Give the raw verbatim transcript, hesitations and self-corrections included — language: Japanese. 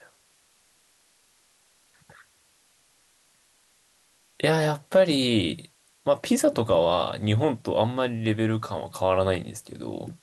いや、やっぱり、まあ、ピザとかは日本とあんまりレベル感は変わらないんですけど、